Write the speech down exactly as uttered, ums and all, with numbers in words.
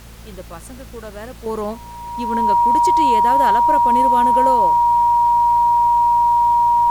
இந்த பசங்க கூட வேற போறோம், இவனுங்க குடிச்சிட்டு ஏதாவது அலப்பறை பண்ணிருவானுங்களோ?